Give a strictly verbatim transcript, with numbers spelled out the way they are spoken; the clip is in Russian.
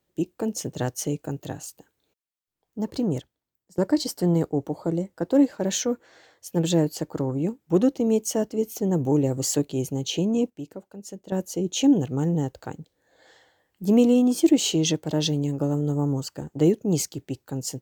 пик концентрации контраста. Например, злокачественные опухоли, которые хорошо снабжаются кровью, будут иметь, соответственно, более высокие значения пиков концентрации, чем нормальная ткань. Демиелинизирующие же поражения головного мозга дают низкий пик концентрации.